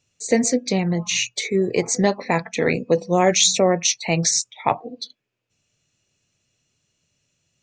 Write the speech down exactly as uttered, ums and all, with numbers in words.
Extensive damage to its milk factory with large storage tanks toppled.